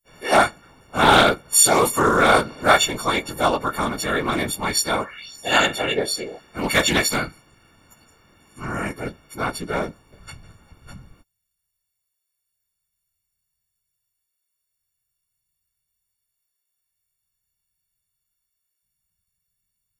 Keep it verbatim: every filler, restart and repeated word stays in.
Yeah. Uh, so for uh, Ratchet and Clank developer commentary, my name's Mike Stout. And I'm Tony Garcia. And we'll catch you next time. Alright, but not too bad.